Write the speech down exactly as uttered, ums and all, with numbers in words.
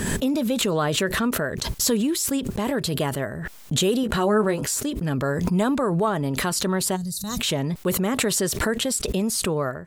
Individualize your comfort so you sleep better together. J D Power ranks Sleep Number number one in customer satisfaction with mattresses purchased in-store.